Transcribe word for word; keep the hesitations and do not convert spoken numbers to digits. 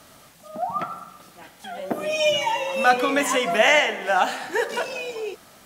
Ma come sei bella!